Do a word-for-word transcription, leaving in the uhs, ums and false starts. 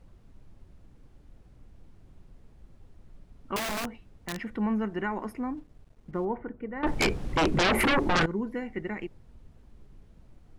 اه والله انا شفت منظر دراعه اصلا، ضوافر كده، إيه، إيه، ضوافره مغروزه في دراع ايده.